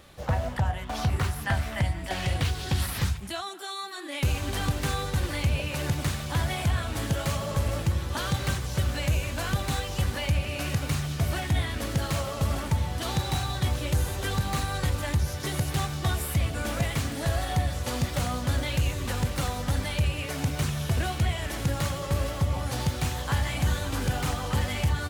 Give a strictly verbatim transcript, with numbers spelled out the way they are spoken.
I've gotta choose, nothing to lose. Don't call my name, don't call my name, Alejandro. I want you, babe, I want you, babe, Fernando. Don't wanna kiss, don't wanna touch, just smoke my cigarette and hush. Don't call my name, don't call my name, Roberto, Alejandro, Alejandro.